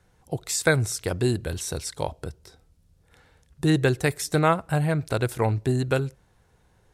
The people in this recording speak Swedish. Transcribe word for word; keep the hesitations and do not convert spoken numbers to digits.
och Svenska Bibelsällskapet. Bibeltexterna är hämtade från Bibel